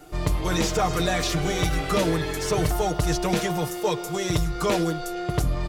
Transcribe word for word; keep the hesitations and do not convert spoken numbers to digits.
When they stop and ask you where you going, so focused, don't give a fuck where you going.